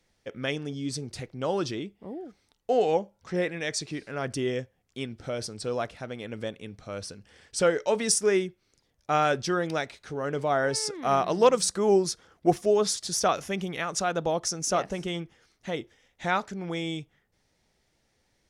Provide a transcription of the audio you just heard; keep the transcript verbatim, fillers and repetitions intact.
mainly using technology, Ooh. or create and execute an idea in person. So like having an event in person. So obviously uh, during like coronavirus, mm. uh, a lot of schools were forced to start thinking outside the box and start yes. thinking, hey, how can we